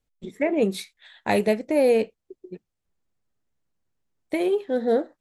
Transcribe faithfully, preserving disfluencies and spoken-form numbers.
Diferente. Aí deve ter. Tem, aham.